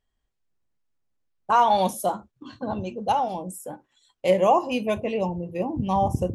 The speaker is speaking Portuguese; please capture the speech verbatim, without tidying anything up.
Da onça, amigo da onça. Era horrível aquele homem, viu? Nossa,